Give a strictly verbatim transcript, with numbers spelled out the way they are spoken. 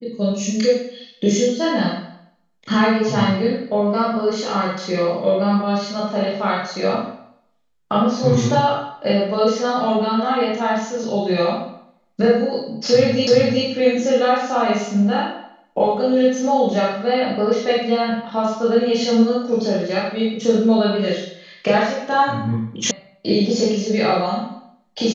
Bir konu çünkü düşünsene, her geçen gün organ bağışı artıyor, organ bağışına talep artıyor. Ama Hı hı. sonuçta e, bağışlanan organlar yetersiz oluyor. Ve bu üç D, üç D printerler sayesinde organ üretimi olacak ve bağış bekleyen hastaların yaşamını kurtaracak büyük bir çözüm olabilir. Hı Gerçekten hı. çok ilgi çekici bir alan.